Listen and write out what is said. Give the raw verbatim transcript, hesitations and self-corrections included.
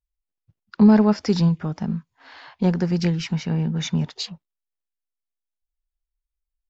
Umarła w tydzień potem, jak dowiedzieliśmy się o jego śmierci.